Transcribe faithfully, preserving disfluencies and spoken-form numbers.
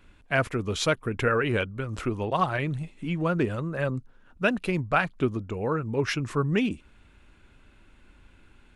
After the secretary had been through the line, he went in and then came back to the door and motioned for me.